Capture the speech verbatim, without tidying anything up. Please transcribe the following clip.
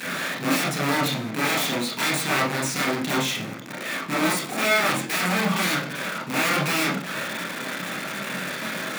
This intonation dashes also against salutation. We must pour with every heart, Lord God,